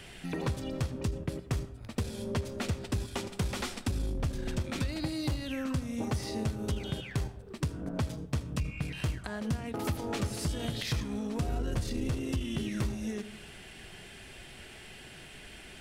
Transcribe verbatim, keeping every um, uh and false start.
Maybe Italy too. A night for sexuality.